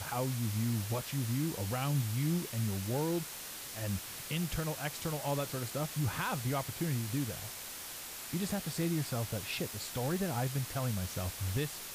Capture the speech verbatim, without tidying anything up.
how you view what you view around you and your world and internal, external, all that sort of stuff, you have the opportunity to do that. You just have to say to yourself that, shit, the story that I've been telling myself this